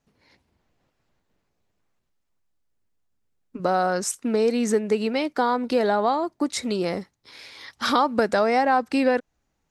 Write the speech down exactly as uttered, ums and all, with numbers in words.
बस मेरी जिंदगी में काम के अलावा कुछ नहीं है। आप बताओ यार, आपकी वर्क